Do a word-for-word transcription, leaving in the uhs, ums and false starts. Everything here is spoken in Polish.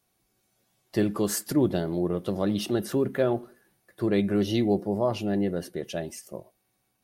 Tylko z trudem uratowaliśmy córkę, której groziło poważne niebezpieczeństwo